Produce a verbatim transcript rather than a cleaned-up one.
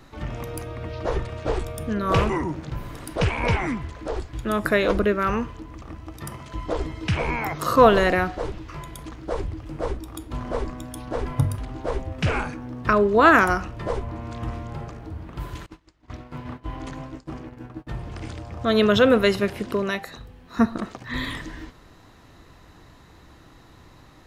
No. No okej, okay, obrywam. Cholera. Ała! No nie możemy wejść w ekwipunek.